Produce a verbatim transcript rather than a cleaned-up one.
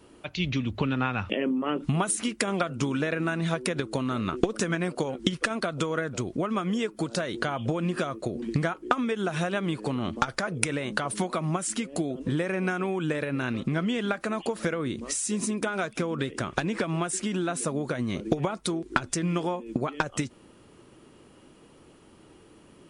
ati joli kɔnɔna na maski kan ka don lɛrɛ naani hakɛ de kɔnɔna na o tɛmɛnen kɔ i kan ka dɔwɛrɛ don walima min ye kota ye k'a bɔ ni k'a ko nka an bɛ lahalaya min kɔnɔ a ka gɛlɛn k'a fɔ ka maski ko lɛrɛ naani o lɛrɛ naani nka min ye lakanako fɛɛrɛw ye sinsin kan ka kɛ o de kan ani ka maski lasago ka ɲɛ o b'a to a tɛ nɔgɔ wa a tɛ